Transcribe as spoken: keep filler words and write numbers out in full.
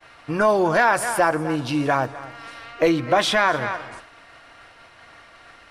نوحه از سر میگیرد. ای بشر